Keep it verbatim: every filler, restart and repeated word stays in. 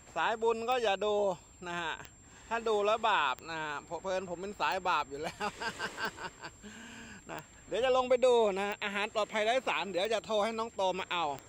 สายบุญก็อย่าดูนะฮะถ้าดูแล้วบาปนะฮะเพลินผมเป็นสายบาปอยู่แล้วนะเดี๋ยวจะลงไปดูนะอาหารปลอดภัยไร้สารเดี๋ยวจะโทรให้น้องโตมาเอา